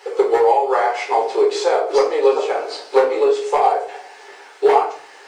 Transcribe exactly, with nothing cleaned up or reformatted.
that we're all rational to accept. Let me list, let me list five. Lot